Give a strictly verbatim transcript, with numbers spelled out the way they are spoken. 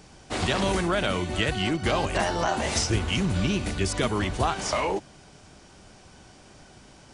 Demo and Reno get you going. I love it. Then you need Discovery Plus. Oh.